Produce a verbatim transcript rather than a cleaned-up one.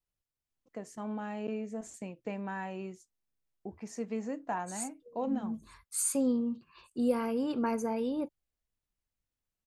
Porque são mais assim, tem mais o que se visitar, né? Ou não? Sim, sim. E aí, mas aí